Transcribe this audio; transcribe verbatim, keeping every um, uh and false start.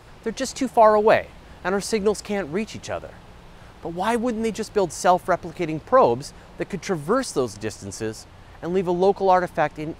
They're just too far away, and our signals can't reach each other. But why wouldn't they just build self-replicating probes that could traverse those distances and leave a local artifact in